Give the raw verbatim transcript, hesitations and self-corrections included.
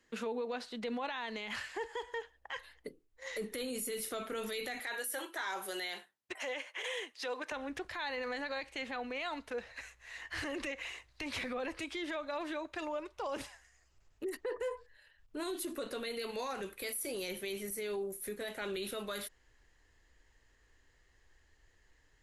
O jogo eu gosto de demorar, né? Tem isso, você, tipo, aproveita cada centavo, né? O jogo tá muito caro, né? Mas agora que teve aumento, tem, tem que agora tem que jogar o jogo pelo ano todo. Não, tipo, eu também demoro, porque assim, às vezes eu fico naquela mesma bosta